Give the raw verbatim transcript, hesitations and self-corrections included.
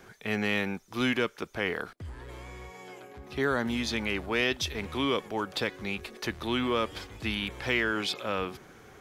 and then glued up the pair. Here I'm using a wedge and glue up board technique to glue up the pairs of